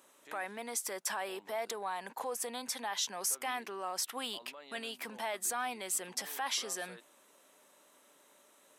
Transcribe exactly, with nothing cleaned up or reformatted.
Prime Minister Tayyip Erdogan caused an international scandal last week when he compared Zionism to fascism.